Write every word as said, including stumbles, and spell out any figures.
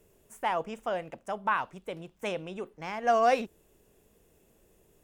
แซวพี่เฟิร์นกับเจ้าบ่าวพี่เจมมี่เจมไม่หยุดแน่เลย